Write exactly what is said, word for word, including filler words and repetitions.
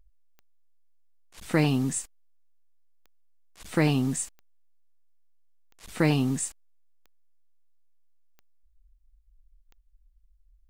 frayings, frayings, frayings.